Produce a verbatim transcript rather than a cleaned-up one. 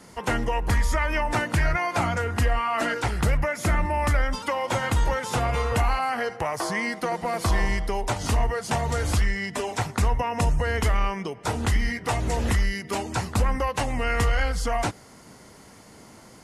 Tengo prisa, yo me quiero dar el viaje. Empezamos lento, después salvaje. Pasito a pasito, suave, suavecito. Nos vamos pegando poquito a poquito. Cuando tú me besas